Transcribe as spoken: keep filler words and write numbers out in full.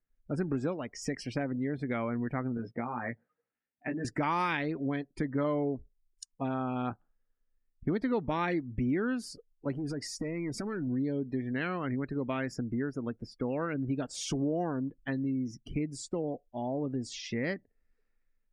I was in Brazil like six or seven years ago, and we we're talking to this guy, and this guy went to go, uh, he went to go buy beers. Like he was like staying in somewhere in Rio de Janeiro, and he went to go buy some beers at like the store, and he got swarmed, and these kids stole all of his shit.